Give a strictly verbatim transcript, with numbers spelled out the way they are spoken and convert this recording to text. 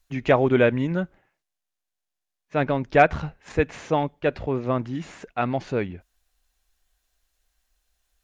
du carreau de la mine, cinquante-quatre sept cent quatre-vingt-dix à Manseuil.